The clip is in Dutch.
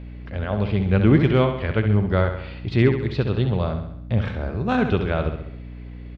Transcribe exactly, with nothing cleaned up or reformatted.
En de ander ging, dan doe ik het wel, ik krijg het ook niet voor elkaar. Ik zei, joh, ik zet dat ding wel aan. En geluid dat raadde.